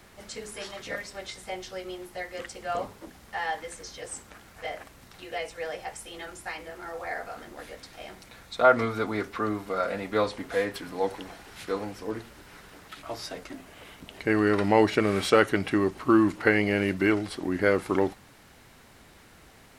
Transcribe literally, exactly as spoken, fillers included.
two signatures, which essentially means they're good to go. Uh, this is just that you guys really have seen them, signed them, are aware of them, and we're good to pay them. So I'd move that we approve uh, any bills be paid through the local billing authority. I'll second. Okay, we have a motion and a second to approve paying any bills that we have for local.